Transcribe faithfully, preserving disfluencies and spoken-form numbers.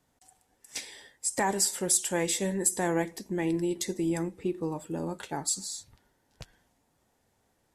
Status frustration is directed mainly to the young people of lower classes.